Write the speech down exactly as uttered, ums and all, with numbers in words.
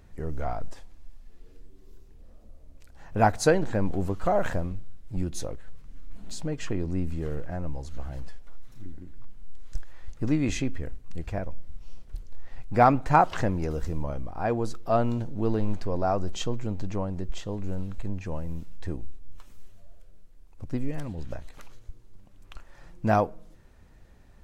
your God. Raktzeinchem uvekarchem yutzag. Just make sure you leave your animals behind. Mm-hmm. You leave your sheep here, your cattle. Gam tapchem yelechim. I was unwilling to allow the children to join. The children can join too. But leave your animals back. Now,